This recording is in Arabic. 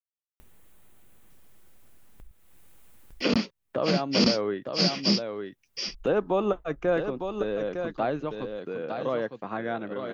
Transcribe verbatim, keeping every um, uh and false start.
طب يا عم الله يقويك، طب يا عم الله يقويك. طيب بقول لك كده، طيب كنت بقول لك كده كنت عايز كنت اخد كنت عايز رايك اخد في حاجه، يعني بما